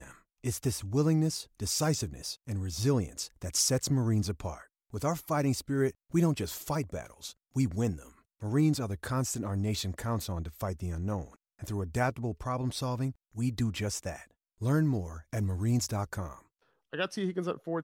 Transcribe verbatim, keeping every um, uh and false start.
them. It's this willingness, decisiveness, and resilience that sets Marines apart. With our fighting spirit, we don't just fight battles, we win them. Marines are the constant our nation counts on to fight the unknown. And through adaptable problem solving, we do just that. Learn more at marines dot com. I got T. Higgins at four